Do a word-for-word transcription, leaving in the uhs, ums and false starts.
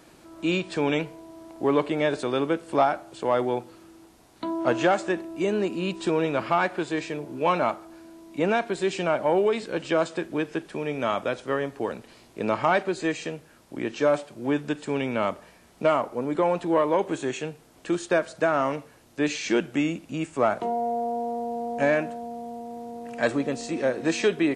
E tuning we're looking at. It's a little bit flat, so I will adjust it in the E tuning, the high position, one up. In that position, I always adjust it with the tuning knob. That's very important. In the high position, we adjust with the tuning knob. Now, when we go into our low position, two steps down, this should be E flat. And as we can see, uh, this should be